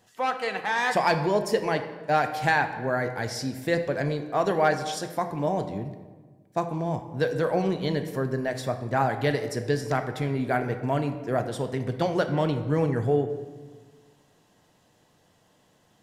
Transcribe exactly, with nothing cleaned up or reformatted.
Fucking hack. So I will tip my uh, cap where I, I see fit, but I mean, otherwise it's just like, fuck them all, dude. Fuck them all. They're, they're only in it for the next fucking dollar. Get it? It's a business opportunity. You got to make money throughout this whole thing, but don't let money ruin your whole